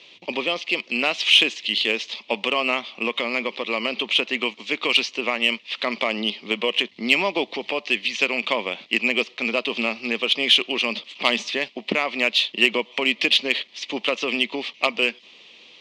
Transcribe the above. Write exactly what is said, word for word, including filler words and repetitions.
Obowiązkiem nas wszystkich jest obrona lokalnego parlamentu przed jego wykorzystywaniem w kampanii wyborczej. Nie mogą kłopoty wizerunkowe jednego z kandydatów na najważniejszy urząd w państwie uprawniać jego politycznych współpracowników, aby